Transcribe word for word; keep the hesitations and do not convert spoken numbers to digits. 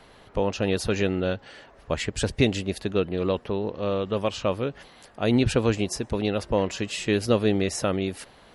połączenie codzienne właśnie przez pięć dni w tygodniu lotu do Warszawy, a inni przewoźnicy powinni nas połączyć z nowymi miejscami w